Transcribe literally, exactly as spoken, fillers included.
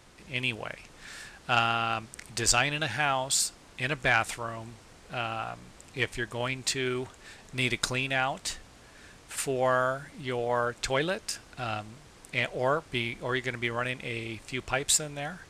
anyway. Um, designing a house in a bathroom, um, if you're going to need a clean out for your toilet, um, and, or be or you're going to be running a few pipes in there,